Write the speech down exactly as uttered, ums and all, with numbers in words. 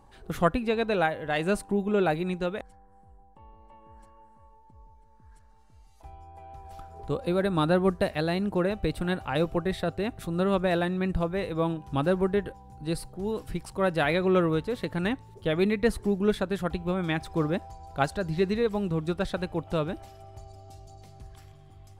তো সঠিক জায়গাতে রাইজার স্ক্রুগুলো লাগিয়ে নিতে হবে। তো এবারে মাদারবোর্ডটা অ্যালাইন করে পেছনের আইও পোর্টের সাথে সুন্দরভাবে অ্যালাইনমেন্ট হবে এবং মাদারবোর্ডের যে স্ক্রু ফিক্স করা জায়গাগুলো রয়েছে সেখানে ক্যাবিনেটের স্ক্রুগুলোর সাথে সঠিকভাবে ম্যাচ করবে। কাজটা ধীরে ধীরে এবং ধৈর্যতার সাথে করতে হবে।